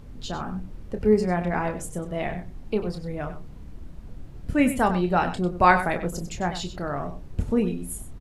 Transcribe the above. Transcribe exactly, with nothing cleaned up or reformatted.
John, the bruise around her eye was still there. It was real. Please tell me you got into a bar fight with some trashy girl. Please.